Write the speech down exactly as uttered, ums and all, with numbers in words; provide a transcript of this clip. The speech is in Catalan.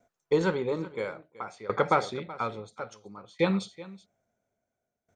És evident que, passi el que passi, els estats comerciants